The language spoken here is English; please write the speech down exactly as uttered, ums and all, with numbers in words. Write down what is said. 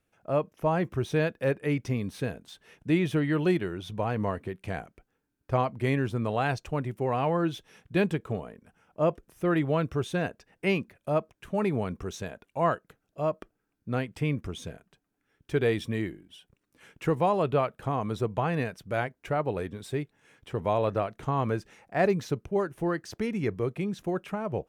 up five percent at eighteen cents. These are your leaders by market cap. Top gainers in the last twenty-four hours, DentaCoin, up thirty-one percent. Inc, up twenty-one percent. Arc, up nineteen percent. Today's news. Travala dot com is a Binance-backed travel agency. Travala dot com is adding support for Expedia bookings for travel.